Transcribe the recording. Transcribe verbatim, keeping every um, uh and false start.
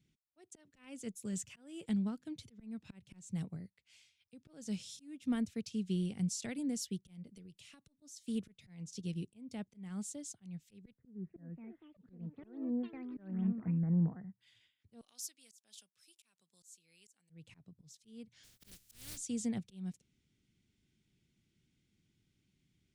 What's up, guys? It's Liz Kelly, and welcome to the Ringer Podcast Network. April is a huge month for T V, and starting this weekend, the Recapables feed returns to give you in-depth analysis on your favorite T V shows, including Killing Eve, Killing, and many more. There will also be a special Pre-Capables series on the Recapables feed for the final season of Game of Thrones.